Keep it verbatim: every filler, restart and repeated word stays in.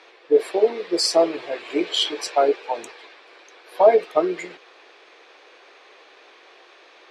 before the sun had reached its high point, five hundred